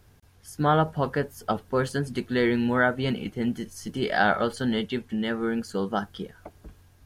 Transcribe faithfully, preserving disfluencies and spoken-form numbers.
Smaller pockets of persons declaring Moravian ethnicity are also native to neighbouring Slovakia.